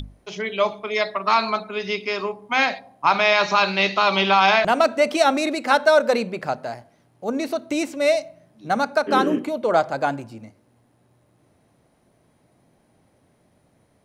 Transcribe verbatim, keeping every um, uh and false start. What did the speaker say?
यशस्वी लोकप्रिय प्रधानमंत्री जी के रूप में हमें ऐसा नेता मिला है। नमक देखिए अमीर भी खाता है और गरीब भी खाता है। उन्नीस सौ तीस में नमक का कानून क्यों तोड़ा था गांधी जी ने?